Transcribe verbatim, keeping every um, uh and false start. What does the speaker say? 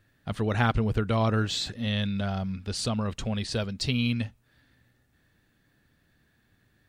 after what happened with her daughters in um, the summer of twenty seventeen.